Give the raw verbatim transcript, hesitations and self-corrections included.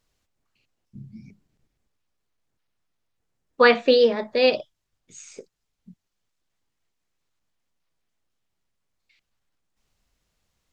Pues fíjate, s-